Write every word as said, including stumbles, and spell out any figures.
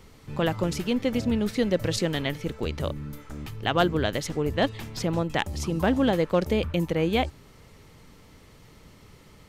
con la consiguiente disminución de presión en el circuito. La válvula de seguridad se monta sin válvula de corte entre ella